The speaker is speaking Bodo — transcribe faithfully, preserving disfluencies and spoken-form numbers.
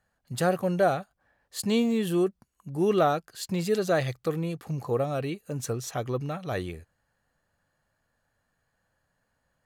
झारखन्डआ स्नि निजुत गु लाख स्निजि रोजा हेक्टरनि भुमखौराङारि ओनसोल साग्लोबना लायो।